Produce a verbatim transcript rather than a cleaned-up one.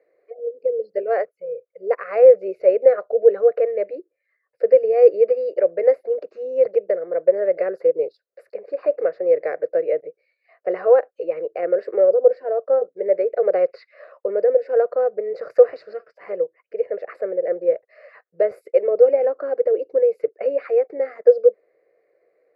يمكن مش دلوقتي، لأ عادي سيدنا يعقوب واللي هو كان نبي، فضل ي يدعي ربنا سنين كتير جدًا عما ربنا رجّع له سيدنا يوسف، بس كان في حكمة عشان يرجع بالطريقة دي، فاللي هو يعني آآ مالوش الموضوع مالوش علاقة بإن دعيت أو ما دعيتش، والموضوع مالوش علاقة بإن شخص وِحِش وشخص حلو، أكيد إحنا مش أحسن من الأنبياء، بس الموضوع ليه علاقة بتوقيت مناسب، هي حياتنا هتضبط